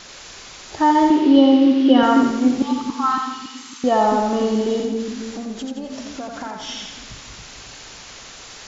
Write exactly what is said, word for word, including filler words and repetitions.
Thanh Yên Hyam, Vivek Kwan, Meilin, and Judith Prakash.